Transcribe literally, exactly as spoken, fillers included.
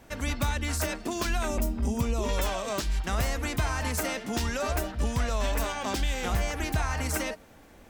Everybody say pull up, pull up. Now everybody say pull up, pull up. Now everybody say